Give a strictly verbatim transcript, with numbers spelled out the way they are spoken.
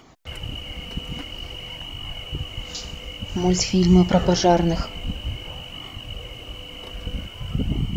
мультфильмы про пожарных